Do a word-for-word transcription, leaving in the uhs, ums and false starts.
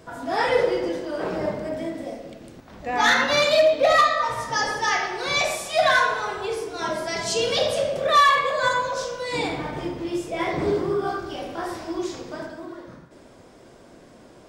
Знаю ли ты, что такое ПДД? Да. Да мне ребята сказали, но я все равно не знаю, зачем эти правила нужны. А ты присядь в уголке, послушай, подумай.